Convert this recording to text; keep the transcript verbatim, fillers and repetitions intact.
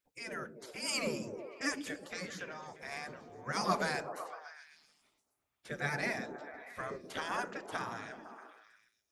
entertaining, educational, and relevant. To that end, from time to time,